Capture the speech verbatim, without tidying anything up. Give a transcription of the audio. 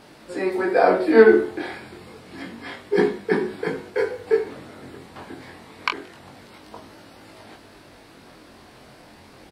Sing without you.